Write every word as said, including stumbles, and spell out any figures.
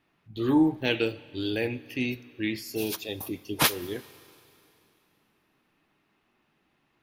Drew had a lengthy research and teaching career.